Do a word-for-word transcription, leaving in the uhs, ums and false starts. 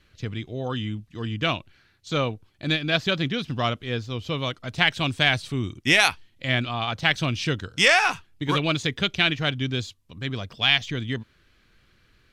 activity, or you or you don't. So, and then and that's the other thing too that's been brought up is sort of like a tax on fast food. Yeah. And uh, a tax on sugar. Yeah. Because right. I want to say Cook County tried to do this maybe like last year or the year